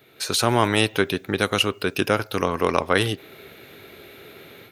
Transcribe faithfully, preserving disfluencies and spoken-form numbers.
Sedasama meetodit, mida kasutati Tartu laululava ehitamisel.